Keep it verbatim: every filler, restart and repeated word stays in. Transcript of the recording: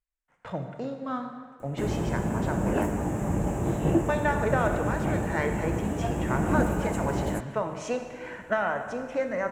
统一吗？我们休息一下，马上回来。欢迎大家回到九八新闻台财经起床号节现场，我是陈凤馨。那今天呢要